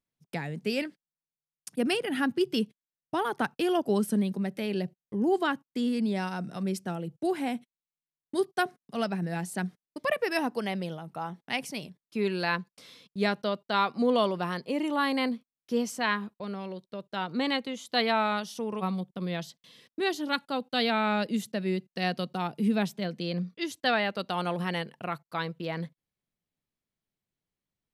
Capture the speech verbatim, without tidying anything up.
käyntiin. Ja meidänhän piti palata elokuussa, niin kuin me teille luvattiin ja mistä oli puhe, mutta ollaan vähän myöhässä. Mutta parempi myöhä kuin ei milloinkaan, eikö niin? Kyllä. Ja tota, mulla on ollut vähän erilainen kesä, on ollut tota menetystä ja surua, mutta myös, myös rakkautta ja ystävyyttä. Ja tota, hyvästeltiin ystävä ja tota, on ollut hänen rakkaimpien